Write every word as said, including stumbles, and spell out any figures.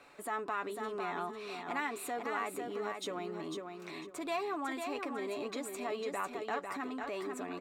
I'm Bobby He-Mail, and I am so glad that you have joined me. Today I want to take a minute and just tell you about the upcoming things on